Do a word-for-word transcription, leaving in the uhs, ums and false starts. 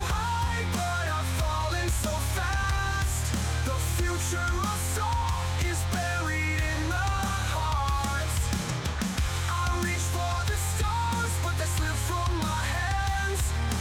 high, but I've fallen so fast. The future of soul is buried in the heart. I reach for the stars, but they slip from my hands.